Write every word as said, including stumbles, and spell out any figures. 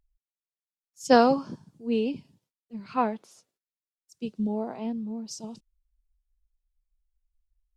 So we, their hearts, speak more and more softly.